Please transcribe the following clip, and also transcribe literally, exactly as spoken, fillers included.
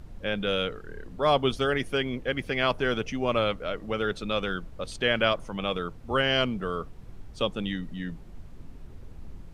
And uh, Rob, was there anything anything out there that you want to, uh, whether it's another a standout from another brand or something you you